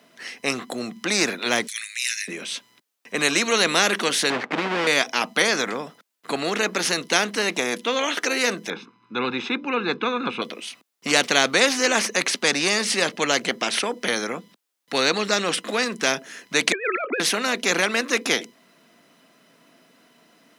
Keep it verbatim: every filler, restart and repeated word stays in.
en cumplir la economía de Dios. En el libro de Marcos se describe a Pedro como un representante de que de todos los creyentes, de los discípulos de todos nosotros. Y a través de las experiencias por las que pasó Pedro, podemos darnos cuenta de que era una persona que realmente ¿qué?